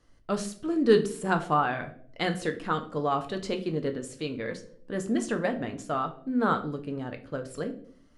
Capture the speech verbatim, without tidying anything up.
"A splendid sapphire," answered Count Galofta, taking it in his fingers, but as Mister Redmain saw, not looking at it closely.